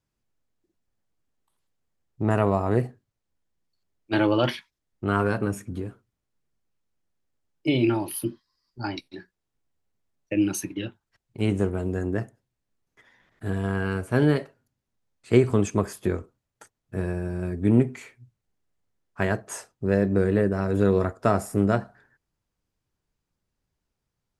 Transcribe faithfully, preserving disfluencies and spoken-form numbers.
Merhaba abi. Merhabalar. Ne haber? Nasıl gidiyor? İyi ne olsun. Aynı. Senin nasıl gidiyor? İyidir benden de. Ee, seninle şeyi konuşmak istiyorum. Ee, günlük hayat ve böyle daha özel olarak da aslında